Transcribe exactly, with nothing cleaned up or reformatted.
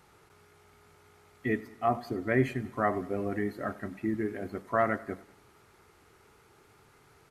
Its observation probabilities are computed as a product of